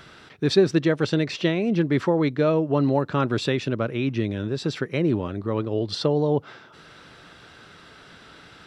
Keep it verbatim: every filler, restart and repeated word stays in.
This is the Jefferson Exchange, and before we go, one more conversation about aging, and this is for anyone growing old solo